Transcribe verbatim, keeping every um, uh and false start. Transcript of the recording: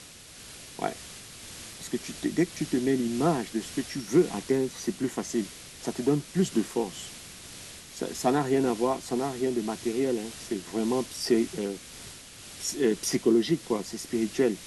Ouais. Parce que tu te, dès que tu te mets l'image de ce que tu veux atteindre, c'est plus facile. Ça te donne plus de force. Ça n'a rien à voir, ça n'a rien de matériel. Hein. C'est vraiment psy, euh, psy, euh, psychologique, quoi. C'est spirituel.